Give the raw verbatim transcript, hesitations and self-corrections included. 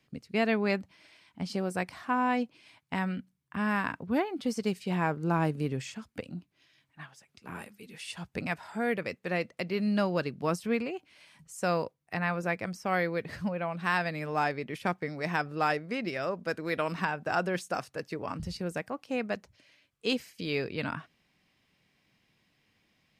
me together with. And she was like, hi, um, uh, we're interested if you have live video shopping. And I was like, live video shopping, I've heard of it, but I, I didn't know what it was really. So, and I was like, I'm sorry, we, we don't have any live video shopping. We have live video, but we don't have the other stuff that you want. And she was like, okay, but if you, you know,